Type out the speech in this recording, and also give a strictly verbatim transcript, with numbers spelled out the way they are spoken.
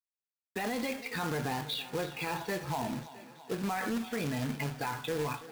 Benedict Cumberbatch was cast as Holmes, with Martin Freeman as Doctor Watson.